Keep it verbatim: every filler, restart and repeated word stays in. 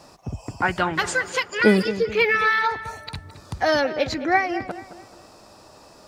I don't. Actually, check my YouTube channel out. Um, it's a grave.